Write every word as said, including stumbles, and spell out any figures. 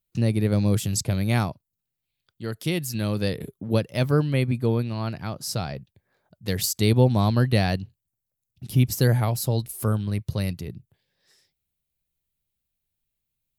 negative emotions coming out. Your kids know that whatever may be going on outside, their stable mom or dad keeps their household firmly planted.